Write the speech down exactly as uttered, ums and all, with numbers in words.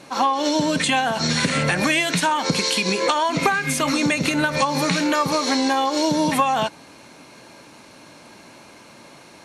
Hold ya, and real talk can keep me on rock, so we making love over and over and over.